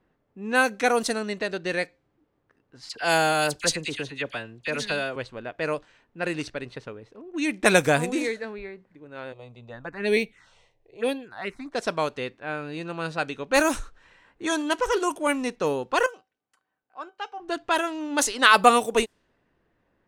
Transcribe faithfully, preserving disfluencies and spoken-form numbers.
Nagkaroon siya ng Nintendo Direct uh, presentation sa Japan, pero sa West wala. Pero na-release pa rin siya sa West. Oh, weird talaga. Oh, hindi, weird, oh, weird. Hindi ko na maintindihan. But anyway, yun, I think that's about it. Uh, yun ang masasabi ko. Pero, yun, napaka-lukewarm nito. Parang, on top of that, parang mas inaabangan ko pa yung